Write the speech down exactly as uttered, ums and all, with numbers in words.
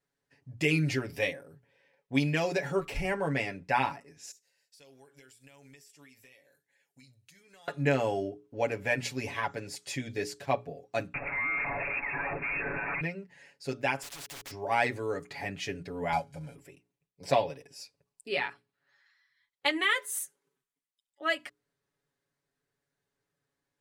danger there. We know that her cameraman dies, so we're, there's no mystery there. We do not know what eventually happens to this couple until, so that's just a driver of tension throughout the movie. That's all it is. Yeah. And that's, like,